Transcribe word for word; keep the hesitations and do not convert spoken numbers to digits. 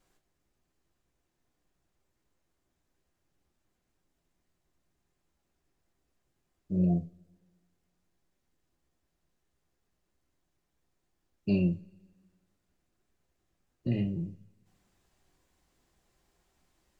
Ừ. Ừ. Ừ.